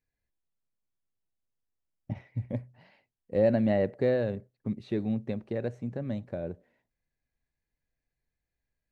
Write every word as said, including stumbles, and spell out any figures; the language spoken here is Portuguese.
É, na minha época chegou um tempo que era assim também, cara.